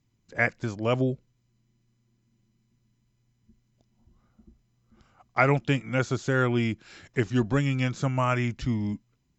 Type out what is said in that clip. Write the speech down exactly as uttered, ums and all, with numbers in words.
at this level, I don't think necessarily if you're bringing in somebody to